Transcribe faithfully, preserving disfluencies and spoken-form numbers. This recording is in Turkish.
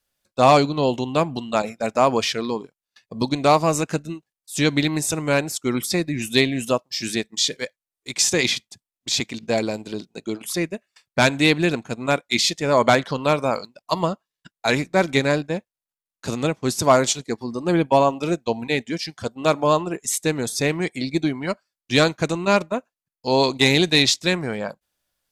daha uygun olduğundan bunlar erkekler daha başarılı oluyor. Bugün daha fazla kadın C E O, bilim insanı, mühendis görülseydi yüzde elli, yüzde altmış, yüzde yetmiş ve ikisi de eşit bir şekilde değerlendirildiğinde görülseydi ben diyebilirdim kadınlar eşit ya da belki onlar daha önde. Ama erkekler genelde kadınlara pozitif ayrımcılık yapıldığında bile bu alanları domine ediyor. Çünkü kadınlar bu alanları istemiyor, sevmiyor, ilgi duymuyor. Duyan kadınlar da o geneli değiştiremiyor yani.